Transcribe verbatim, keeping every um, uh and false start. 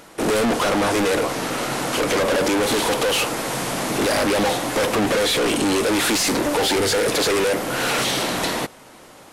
deben buscar más dinero, porque el operativo es muy costoso. Ya habíamos puesto un precio y, y era difícil conseguir ese, ese dinero.